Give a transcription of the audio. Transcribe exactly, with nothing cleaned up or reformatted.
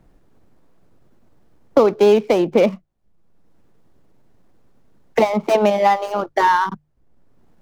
सोचे ही सही थे। फ्रेंड से मिलना नहीं होता।